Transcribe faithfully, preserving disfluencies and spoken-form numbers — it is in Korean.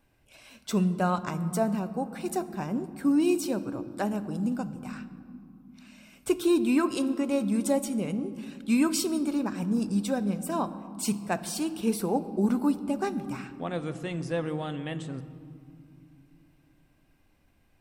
좀 더 안전하고 쾌적한 교외 지역으로 떠나고 있는 겁니다. 특히 뉴욕 인근의 뉴저지는 뉴욕 시민들이 많이 이주하면서 집값이 계속 오르고 있다고 합니다. One of the things everyone mentions